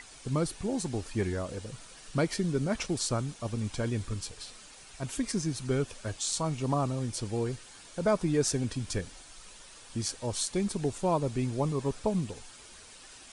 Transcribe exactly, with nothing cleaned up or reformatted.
The most plausible theory, however, makes him the natural son of an Italian princess, and fixes his birth at San Germano in Savoy about the year seventeen ten, his ostensible father being one Rotondo.